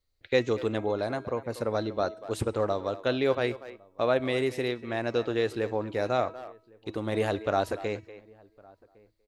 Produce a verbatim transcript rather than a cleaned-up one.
के जो तूने बोला है ना प्रोफेसर वाली बात, उस पर थोड़ा वर्क कर लियो भाई। और भाई मेरी सिर्फ, मैंने तो तुझे इसलिए फ़ोन किया था कि तू मेरी हेल्प करा सके।